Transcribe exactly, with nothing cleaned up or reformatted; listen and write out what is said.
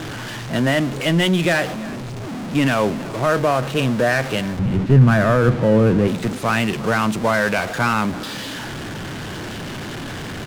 And then, and then you got, you know, Harbaugh came back, and it's in my article that you can find at browns wire dot com.